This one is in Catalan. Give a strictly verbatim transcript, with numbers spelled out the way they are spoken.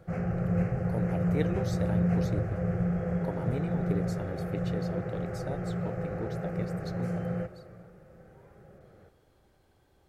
Compartir-los serà impossible, com a mínim utilitzant els fitxers autoritzats obtinguts d'aquestes companyies.